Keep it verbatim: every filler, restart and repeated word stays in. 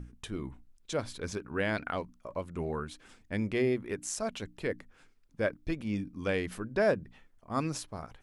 too, just as it ran out of doors, and gave it such a kick that Piggy lay for dead on the spot.